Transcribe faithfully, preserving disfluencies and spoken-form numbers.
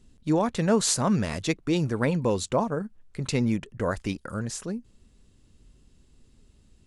"You ought to know some magic, being the Rainbow's daughter," continued Dorothy earnestly.